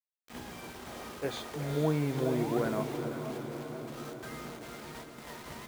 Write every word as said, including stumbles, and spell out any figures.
Es muy muy bueno.